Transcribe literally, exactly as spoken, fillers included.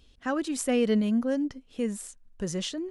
How would you say it in England, his position?